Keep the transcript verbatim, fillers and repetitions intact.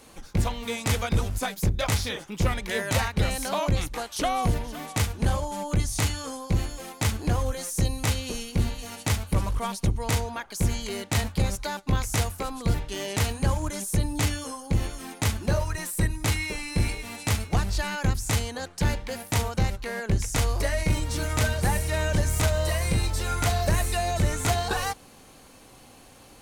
Tongue game give a new type seduction. I'm trying to get back and notice, but you notice you noticing me from across the room. I can see it and can't stop myself from looking and noticing you, noticing me. Watch out, I've seen a type before. That girl is so dangerous. That girl is so dangerous. That girl is